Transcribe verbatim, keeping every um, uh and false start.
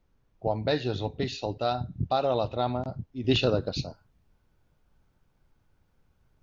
Quan veges el peix saltar, para la trama i deixa de caçar.